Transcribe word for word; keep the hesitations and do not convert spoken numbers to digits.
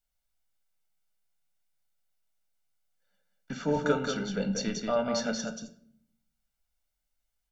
Before guns were invented, armies had to